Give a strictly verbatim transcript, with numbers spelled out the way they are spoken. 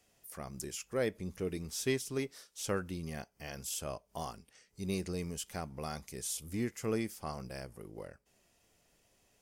from this grape, including Sicily, Sardinia, and so on. In Italy, Muscat Blanc is virtually found everywhere.